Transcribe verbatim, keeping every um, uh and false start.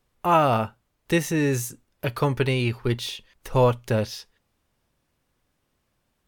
ah, this is a company which thought that